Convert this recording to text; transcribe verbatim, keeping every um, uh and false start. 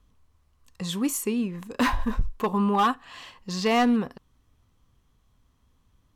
jouissive pour moi. J'aime